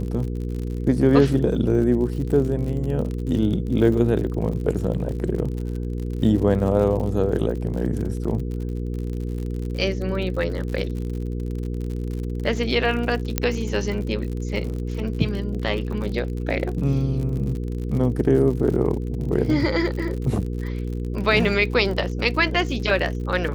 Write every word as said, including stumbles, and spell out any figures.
Pues yo vi así la, la de dibujitos de niño y luego salió como en persona, creo. Y bueno, ahora vamos a ver la que me dices tú. Es muy buena peli. Te hace llorar un ratito si sos senti- sen- sentimental como yo, pero... Mm, no creo, pero bueno. Bueno, me cuentas. Me cuentas si lloras o no.